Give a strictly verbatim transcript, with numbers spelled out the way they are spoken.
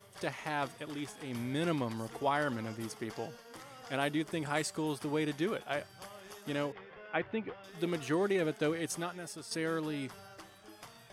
to have at least a minimum requirement of these people. And I do think high school is the way to do it. I, you know, I think the majority of it, though, it's not necessarily